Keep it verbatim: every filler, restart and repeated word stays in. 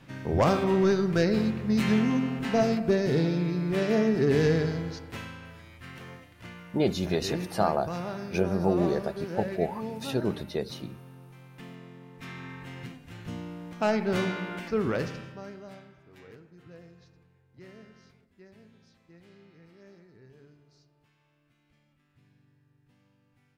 What will make me do my best? Nie dziwię się wcale, że wywołuje taki popłoch wśród dzieci. I know the rest of my life will be blessed. Yes, yes, yes.